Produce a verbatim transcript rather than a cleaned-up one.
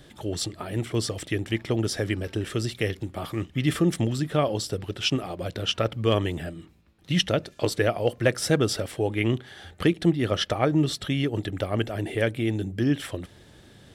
großen Einfluss auf die Entwicklung des Heavy Metal für sich geltend machen, wie die fünf Musiker aus der britischen Arbeiterstadt Birmingham. Die Stadt, aus der auch Black Sabbath hervorging, prägte mit ihrer Stahlindustrie und dem damit einhergehenden Bild von